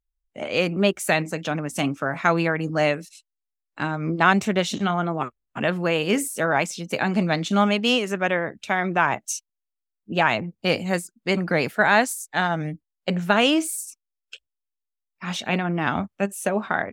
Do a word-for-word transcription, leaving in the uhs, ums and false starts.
it makes sense, like Johnny was saying, for how we already live, um, non-traditional in a lot of ways, or I should say unconventional maybe is a better term, that, yeah, it has been great for us. Um, advice, gosh, I don't know. That's so hard.